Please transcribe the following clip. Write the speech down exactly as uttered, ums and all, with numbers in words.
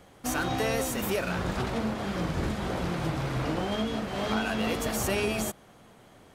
Antes se cierra. A la derecha seis.